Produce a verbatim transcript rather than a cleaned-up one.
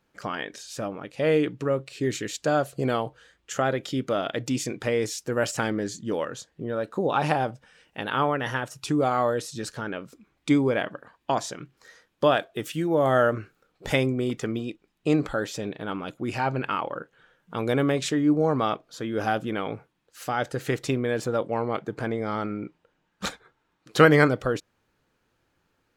clients. So I'm like, hey, Brooke, here's your stuff, you know, try to keep a, a decent pace. The rest time is yours. And you're like, cool, I have an hour and a half to two hours to just kind of do whatever. Awesome. But if you are paying me to meet in person and I'm like, we have an hour, I'm going to make sure you warm up. So you have, you know, five to fifteen minutes of that warm up, depending on, depending on the person.